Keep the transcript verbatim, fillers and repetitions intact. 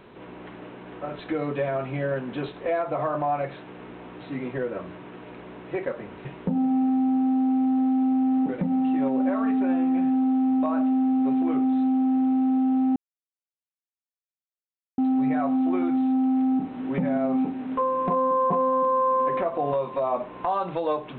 Let's go down here and just add the harmonics so you can hear them. Hiccuping. We're going to kill everything but the flutes. We have flutes. We have a couple of uh, enveloped